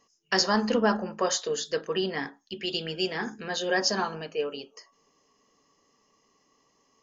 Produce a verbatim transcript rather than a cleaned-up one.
Es van trobar compostos de porina i pirimidina mesurats en el meteorit.